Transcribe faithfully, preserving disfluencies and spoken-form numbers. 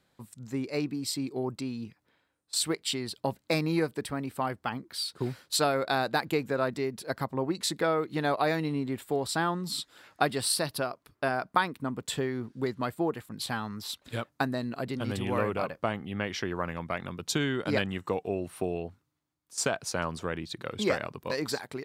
the A, B, C, or D switches of any of the twenty-five banks. Cool. So uh, that gig that I did a couple of weeks ago, you know, I only needed four sounds. I just set up uh, bank number two with my four different sounds. Yep. And then I didn't and need to worry about it. Bank, you make sure you're running on bank number two, and yep. then you've got all four set sounds ready to go straight yeah, out of the box. Exactly.